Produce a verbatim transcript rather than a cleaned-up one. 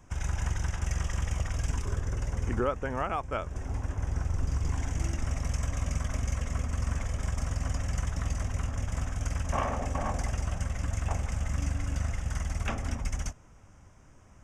You drew that thing right off that.